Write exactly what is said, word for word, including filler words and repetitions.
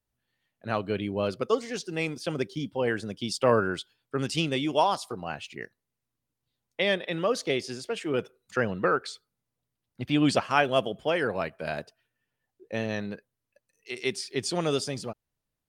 and how good he was. But those are just to name some of the key players and the key starters from the team that you lost from last year. And in most cases, especially with Treylon Burks, if you lose a high-level player like that, and it's it's one of those things about